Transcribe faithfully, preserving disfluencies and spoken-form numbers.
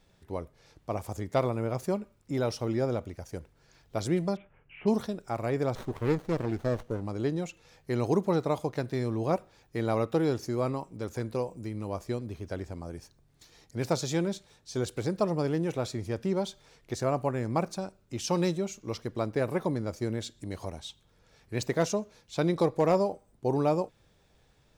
virtual para facilitar la navegación y la usabilidad de la aplicación. Las mismas surgen a raíz de las sugerencias realizadas por los madrileños en los grupos de trabajo que han tenido lugar en el Laboratorio del Ciudadano del Centro de Innovación Digitaliza Madrid. En estas sesiones se les presenta a los madrileños las iniciativas que se van a poner en marcha y son ellos los que plantean recomendaciones y mejoras. En este caso, se han incorporado, por un lado,